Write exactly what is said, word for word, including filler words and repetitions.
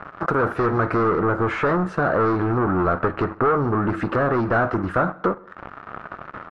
Sartre afferma che la coscienza è il nulla perché può nullificare i dati di fatto